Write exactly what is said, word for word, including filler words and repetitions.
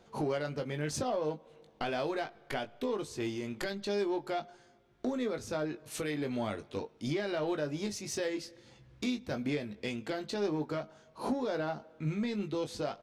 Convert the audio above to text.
Jugarán también el sábado a la hora catorce y en cancha de Boca, Universal Fraile Muerto. Y a la hora dieciséis y también en cancha de Boca jugará Mendoza